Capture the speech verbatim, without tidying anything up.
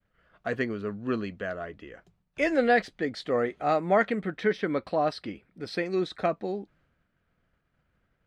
I think it was a really bad idea. In the next big story, uh, Mark and Patricia McCloskey, the Saint Louis couple